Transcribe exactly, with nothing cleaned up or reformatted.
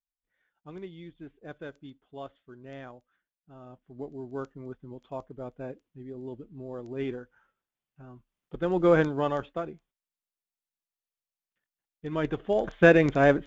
I'm going to use this F F V Plus for now uh, for what we're working with, and we'll talk about that maybe a little bit more later. Um, but then we'll go ahead and run our study. In my default settings, I have it